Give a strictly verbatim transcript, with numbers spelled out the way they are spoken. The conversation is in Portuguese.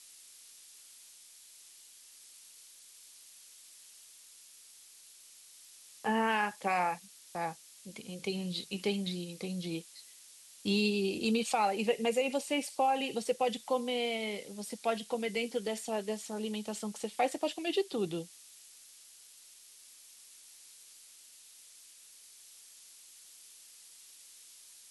Ah, tá, tá. Enten entendi entendi, entendi. E e me fala, e mas aí você escolhe você pode comer você pode comer dentro dessa dessa alimentação que você faz, você pode comer de tudo?